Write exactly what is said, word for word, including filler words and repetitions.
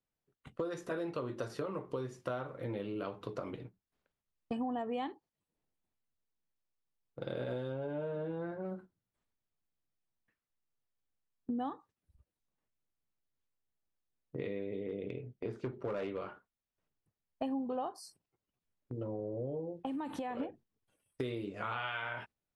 Puede estar en tu habitación o puede estar en el auto también. ¿Es un avión? Eh, ¿No? eh, es que por ahí va. ¿Es un gloss? No. ¿Es Por maquillaje? ahí. Sí. Ah,